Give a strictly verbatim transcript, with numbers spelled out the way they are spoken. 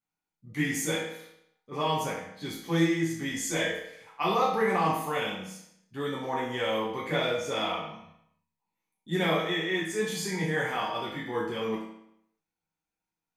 Be safe. That's all I'm saying. Just please be safe. I love bringing on friends during the morning yo because, um, you know, it, it's interesting to hear how other people are dealing with